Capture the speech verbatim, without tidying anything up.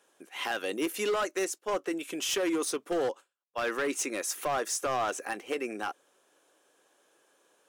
heaven. If you like this pod, then you can show your support by rating us five stars and hitting that